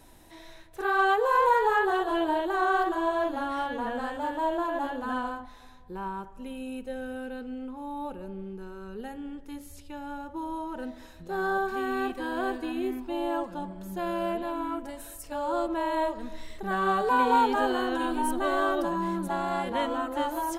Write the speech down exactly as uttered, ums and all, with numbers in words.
Tra la la la la la la la la la la la la la la. Laat liederen horen, de lente is geboren. De lieder die speelt op zijn oude schuilmeren. Tra la la la la la la la, zijn lente is